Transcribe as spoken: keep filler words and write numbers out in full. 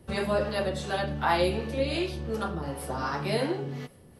Wir wollten der Bachelorette eigentlich nur noch mal sagen,